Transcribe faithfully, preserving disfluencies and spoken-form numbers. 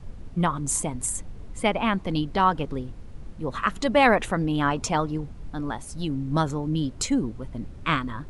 "Nonsense," said Anthony doggedly. "You'll have to bear it from me, I tell you, unless you muzzle me too with an Anna."